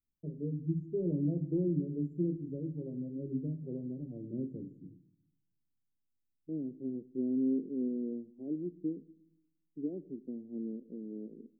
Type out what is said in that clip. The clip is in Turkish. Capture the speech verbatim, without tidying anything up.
Ve güçlü olanlar doymuyor ve sürekli zayıf olanların elinden olanları almaya çalışıyor. Evet, evet yani e, halbuki gerçekten hani e,